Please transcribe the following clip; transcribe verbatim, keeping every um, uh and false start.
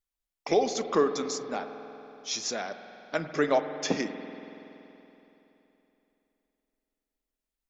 "Close the curtains then," she said, "and bring up tea."